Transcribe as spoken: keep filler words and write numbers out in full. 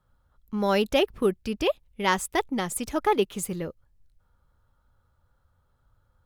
মই তাইক ফূৰ্তিতে ৰাস্তাত নাচি থকা দেখিছিলোঁ।